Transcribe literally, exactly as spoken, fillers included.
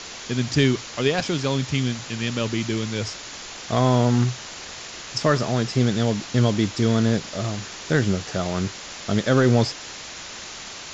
And then two, are the Astros the only team in, in the M L B doing this? Um, as far as the only team in M L B doing it, um, there's no telling. I mean, everyone wants